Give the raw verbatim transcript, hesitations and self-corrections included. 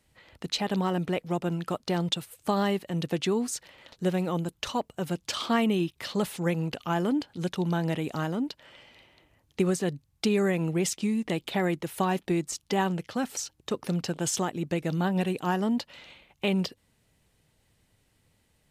The Chatham Island black robin got down to five individuals living on the top of a tiny cliff-ringed island, Little Mangere Island. There was a daring rescue. They carried the five birds down the cliffs, took them to the slightly bigger Mangere Island, and